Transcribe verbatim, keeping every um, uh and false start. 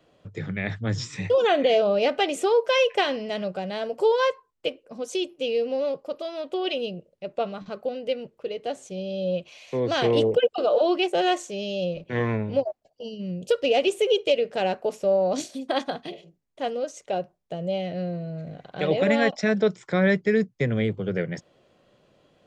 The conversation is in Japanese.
ってよね、マジで。そうなんだよ。やっぱり爽快感なのかな。もうこうあってほしいっていうものことの通りにやっぱまあ運んでくれたし、そうまあ一個そ一個が大げさだし、う。うん。もう、うん、ちょっとやりすぎてるからこそ楽しかったね。うん、いや、お金があれはちゃんと使われてるっていうのがいいことだよね。